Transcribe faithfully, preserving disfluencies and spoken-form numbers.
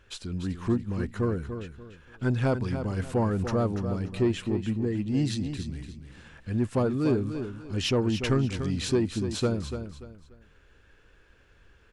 and recruit my courage, and haply by foreign travel my case will be made easy to me, and if I live, I shall return to thee safe and sound.